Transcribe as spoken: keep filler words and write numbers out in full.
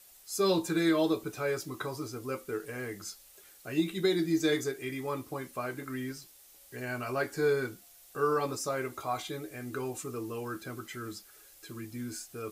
So today all the Pitayas mucosas have left their eggs. I incubated these eggs at eighty-one point five degrees, and I like to err on the side of caution and go for the lower temperatures to reduce the